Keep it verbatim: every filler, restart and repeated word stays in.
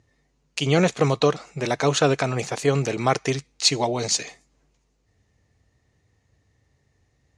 Quiñones promotor de la causa de canonización del mártir chihuahuense.